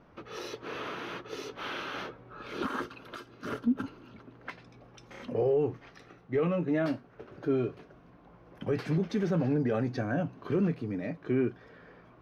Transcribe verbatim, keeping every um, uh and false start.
오, 면은 그냥 그 거의 중국집에서 먹는 면 있잖아요. 그런 느낌이네. 그